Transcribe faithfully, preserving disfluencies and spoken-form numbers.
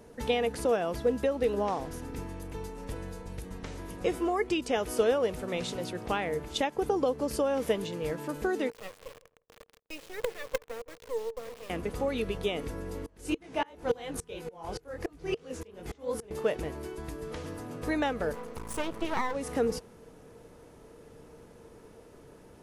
organic soils when building walls. If more detailed soil information is required, check with a local soils engineer for further testing. Be sure to have the proper tools on hand before you begin. See the Guide for Landscape Walls for a complete listing of tools and equipment. Remember, safety always comes